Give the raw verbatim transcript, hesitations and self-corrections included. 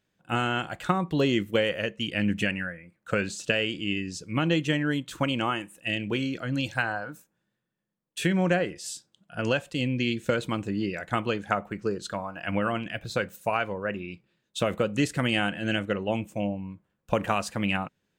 Uh, I can't believe we're at the end of January because today is Monday, January twenty-ninth, and we only have two more days left in the first month of the year. I can't believe how quickly it's gone, and we're on episode five already. So I've got this coming out, and then I've got a long form podcast coming out